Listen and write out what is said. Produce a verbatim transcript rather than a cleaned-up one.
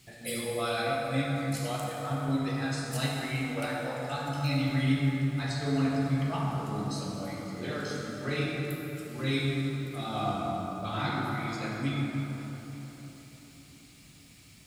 Hey, hold on, I don't claim to be taught. If I'm going to have some light reading, what I call cotton candy reading, I still want it to be profitable in some way. So there are some great, great uh, biographies that we